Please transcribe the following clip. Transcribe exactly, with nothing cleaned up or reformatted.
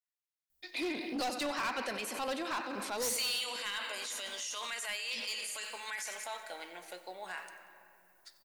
Gosto de O Rapa também. Você falou de O Rapa, não falou? Sim, O Rapa, a gente foi no show, mas aí ele foi como Marcelo Falcão, ele não foi como O Rapa.